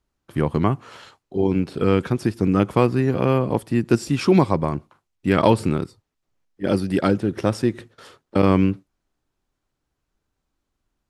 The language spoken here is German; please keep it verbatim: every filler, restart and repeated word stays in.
wie auch immer. Und äh, kannst dich dann da quasi äh, auf die, das ist die Schumacherbahn, die ja außen ist. Ja, also die alte Klassik. Ähm,